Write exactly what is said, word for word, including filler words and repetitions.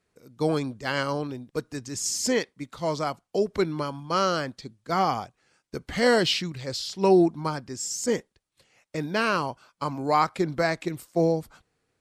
going down, and but the descent, because I've opened my mind to God, the parachute has slowed my descent. And now I'm rocking back and forth.